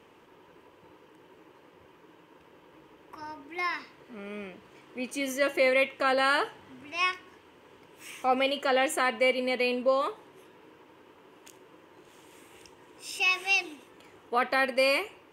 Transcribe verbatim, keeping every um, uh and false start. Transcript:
Cobra. Hmm. Which is your favorite color? Black. How many colors are there in a rainbow? Seven. What are they?